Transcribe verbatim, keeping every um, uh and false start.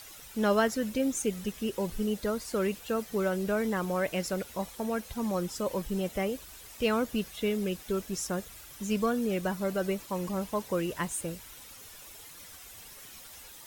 নৱাজুদ্দিন ছিদ্দিকী অভিনীত চৰিত্ৰ পুৰন্দৰ নামৰ এজন অসমৰ্থ মঞ্চ অভিনেতাই তেওঁৰ পিতৃৰ মৃত্যুৰ পিছত জীৱন নিৰ্বাহৰ বাবে সংঘৰ্ষ কৰি আছে।